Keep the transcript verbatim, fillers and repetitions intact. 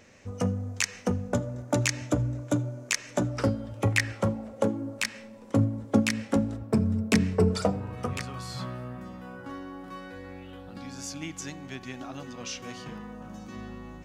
Jesus, und dieses Lied singen wir dir in all unserer Schwäche.